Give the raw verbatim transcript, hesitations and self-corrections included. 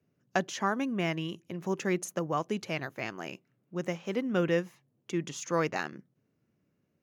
A charming Manny infiltrates the wealthy Tanner family with a hidden motive to destroy them.